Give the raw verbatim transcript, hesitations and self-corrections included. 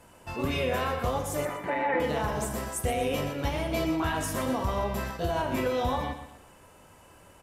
We're a concert paradise, staying many miles from home. Love you long.